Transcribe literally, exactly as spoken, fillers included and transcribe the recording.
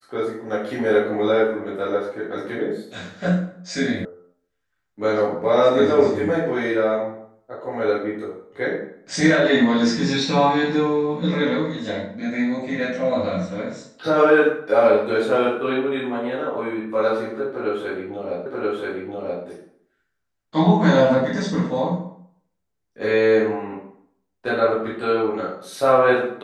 Es casi una quimera como la de Fullmetal Alque- Alchemist. Sí, Bueno, voy a darle sí, la sí, última y sí. voy a ir a, a comer alguito, ¿ok? Sí, dale, igual es que yo estaba viendo el reloj y ya me tengo que ir a trabajar, ¿sabes? A ver, a ver, entonces saber todo y morir mañana o vivir para siempre, pero ser ignorante. ¿Cómo me la repites, por favor? Em, Te la repito de una. Saber